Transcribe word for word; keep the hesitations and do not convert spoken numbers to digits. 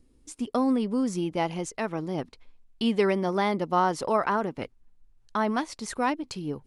It's the only Woozy that has ever lived, either in the land of Oz or out of it. I must describe it to you.